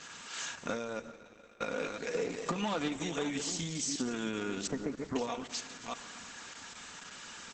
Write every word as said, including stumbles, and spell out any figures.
Euh, euh, comment avez-vous réussi ce, cet exploit ?